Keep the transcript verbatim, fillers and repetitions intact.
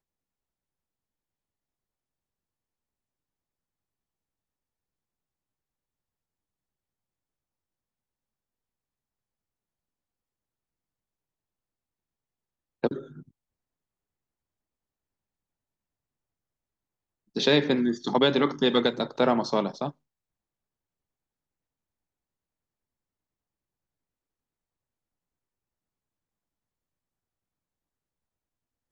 انت شايف ان الصحوبيه دلوقتي بقت اكترها مصالح، صح؟